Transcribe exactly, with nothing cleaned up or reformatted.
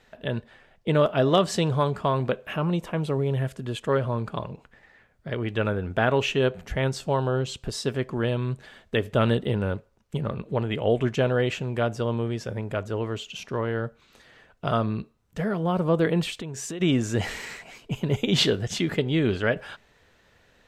And, you know, I love seeing Hong Kong, but how many times are we going to have to destroy Hong Kong? Right? We've done it in Battleship, Transformers, Pacific Rim. They've done it in a, you know, one of the older generation Godzilla movies. I think Godzilla versus. Destroyer. Um, there are a lot of other interesting cities in Asia that you can use, right?